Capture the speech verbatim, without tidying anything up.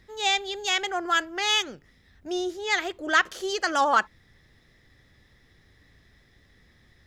แย้มยิ้มแย้มเป็นวันๆแม่งมีเหี้ยอะไรให้กูรับขี้ตลอด